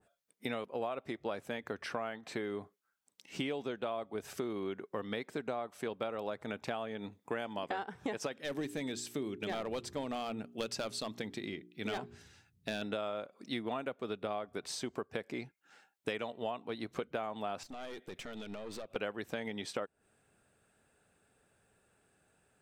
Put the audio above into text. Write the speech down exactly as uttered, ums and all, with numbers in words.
you know, a lot of people, I think, are trying to heal their dog with food or make their dog feel better like an Italian grandmother. Yeah, yeah. It's like everything is food. No yeah. matter what's going on, let's have something to eat, you know? Yeah. And uh, you wind up with a dog that's super picky. They don't want what you put down last night. They turn their nose up at everything, and you start